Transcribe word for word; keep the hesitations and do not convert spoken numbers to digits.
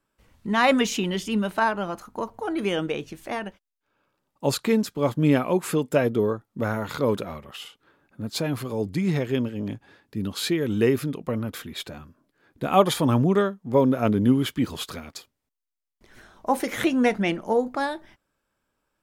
naaimachines die mijn vader had gekocht, kon hij weer een beetje verder. Als kind bracht Mia ook veel tijd door bij haar grootouders. En het zijn vooral die herinneringen die nog zeer levend op haar netvlies staan. De ouders van haar moeder woonden aan de Nieuwe Spiegelstraat. Of ik ging met mijn opa